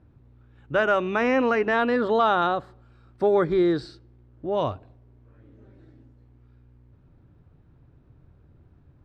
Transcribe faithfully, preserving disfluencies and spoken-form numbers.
That a man lay down his life for his what?